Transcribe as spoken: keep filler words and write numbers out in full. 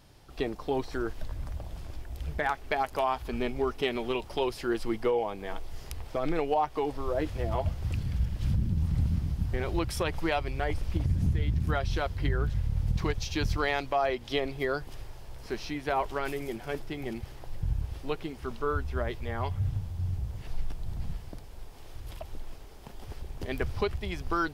in closer, back, back off, and then work in a little closer as we go on that. So I'm gonna walk over right now, and it looks like we have a nice piece of sagebrush up here. Twitch just ran by again here, so she's out running and hunting and looking for birds right now. And to put these birds